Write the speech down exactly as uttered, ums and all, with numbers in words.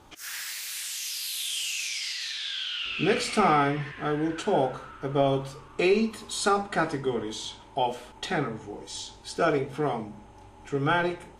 Next time I will talk about eight subcategories of tenor voice, starting from dramatic,